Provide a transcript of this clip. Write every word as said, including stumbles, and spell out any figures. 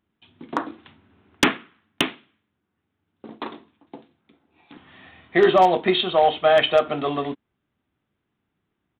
Here's all the pieces all smashed up into little